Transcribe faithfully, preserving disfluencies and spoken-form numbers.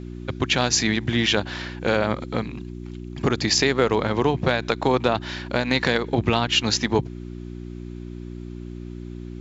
počasi bliža proti severu Evrope, tako da nekaj oblačnosti bo